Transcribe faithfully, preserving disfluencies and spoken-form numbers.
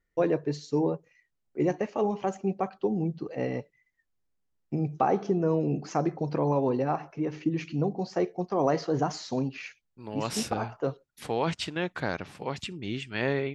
olha a pessoa. Ele até falou uma frase que me impactou muito, é, um pai que não sabe controlar o olhar cria filhos que não conseguem controlar as suas ações. Isso Nossa, impacta. forte, né, cara? Forte mesmo. É